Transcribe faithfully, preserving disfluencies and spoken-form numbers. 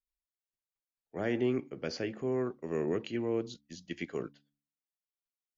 Riding a bicycle over rocky roads is difficult.